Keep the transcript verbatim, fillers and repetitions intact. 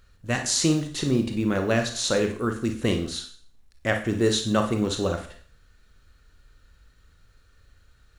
That seemed to me to be my last sight of earthly things. After this, nothing was left.